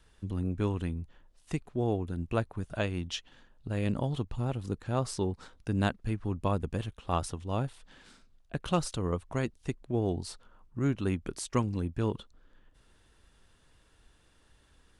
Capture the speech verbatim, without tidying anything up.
crumbling building, thick-walled and black with age, lay an older part of the castle than that peopled by the better class of life, a cluster of great thick walls, rudely but strongly built.